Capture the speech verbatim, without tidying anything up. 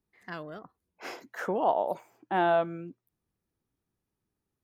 I will. Cool. Um,